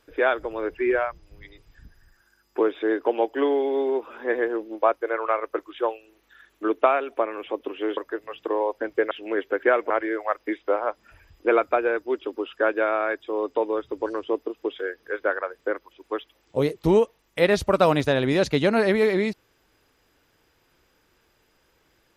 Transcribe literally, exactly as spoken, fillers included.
especial, como decía, muy, pues eh, como club eh, va a tener una repercusión brutal. Para nosotros es porque es nuestro centenario, es muy especial. Mario, un artista de la talla de Pucho, pues que haya hecho todo esto por nosotros, pues eh, es de agradecer, por supuesto. Oye, tú eres protagonista en el vídeo, es que yo no he, he visto